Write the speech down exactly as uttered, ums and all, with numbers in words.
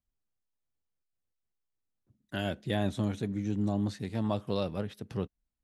Evet, yani sonuçta vücudun alması gereken makrolar var. İşte protein.